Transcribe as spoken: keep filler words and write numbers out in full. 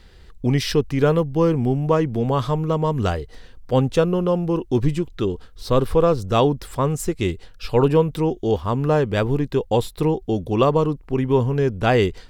উনিশশো তিরানব্বইয়ের মুম্বাই বোমা হামলা মামলায় পঞ্চান্ন নম্বর অভিযুক্ত সরফরাজ দাউদ ফান্সেকে ষড়যন্ত্র ও হামলায় ব্যবহৃত অস্ত্র ও গোলাবারুদ পরিবহনের দায়ে